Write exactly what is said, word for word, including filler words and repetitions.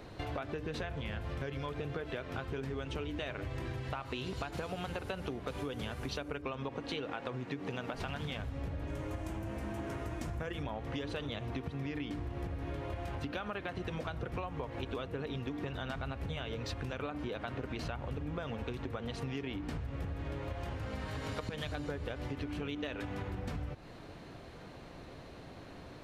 Pada dasarnya, harimau dan badak adalah hewan soliter. Tapi, pada momen tertentu, keduanya bisa berkelompok kecil atau hidup dengan pasangannya. Harimau biasanya hidup sendiri. Jika mereka ditemukan berkelompok, itu adalah induk dan anak-anaknya yang sebentar lagi akan berpisah untuk membangun kehidupannya sendiri. Kebanyakan badak hidup soliter.